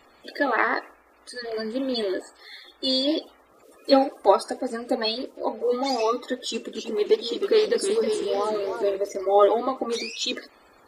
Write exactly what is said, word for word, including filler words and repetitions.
fica lá, de Minas. E eu posso estar fazendo também algum outro tipo de comida típica aí da sua região, onde você mora, ou uma comida típica